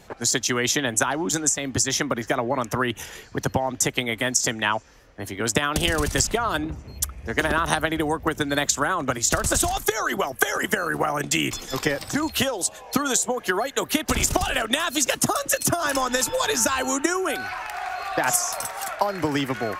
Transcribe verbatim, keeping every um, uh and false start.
the situation, and ZywOo's in the same position, but he's got a one on three with the bomb ticking against him now. And if he goes down here with this gun, they're going to not have any to work with in the next round, but he starts this off very well, very, very well indeed. Okay, two kills through the smoke. You're right, no kid, but he spotted out Naf. He's got tons of time on this. What is ZywOo doing? That's unbelievable.